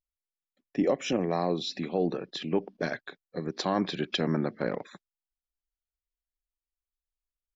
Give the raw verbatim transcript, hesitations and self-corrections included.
The option allows the holder to look back over time to determine the payoff.